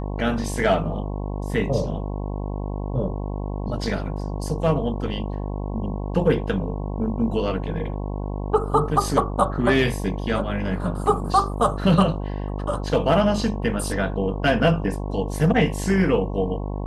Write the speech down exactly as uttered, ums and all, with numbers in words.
ガンジス川の聖地の町があるんですよ。そこはもう本当に、どこ行ってもうんこだらけで、本当にすごい不衛生極まりない環境でした。しかもバラナシって町がこう、な、なんてこう狭い通路をこ